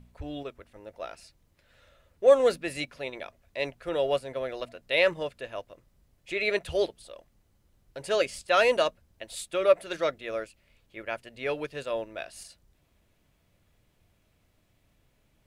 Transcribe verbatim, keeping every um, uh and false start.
cool liquid from the glass. Warren was busy cleaning up, and Kuno wasn't going to lift a damn hoof to help him. She'd even told him so. Until he stallioned up and stood up to the drug dealers, he would have to deal with his own mess.